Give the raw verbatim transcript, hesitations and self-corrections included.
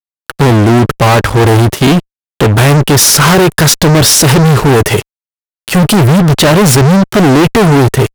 लूटपाट हो रही थी तो बैंक के सारे कस्टमर सहमे हुए थे, क्योंकि वे बेचारे जमीन पर लेटे हुए थे।